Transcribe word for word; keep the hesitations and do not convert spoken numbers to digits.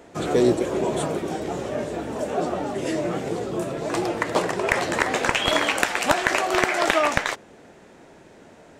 Cállate.